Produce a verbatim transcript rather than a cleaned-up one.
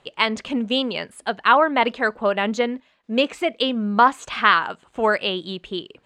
and convenience of our Medicare quote engine makes it a must-have for A E P.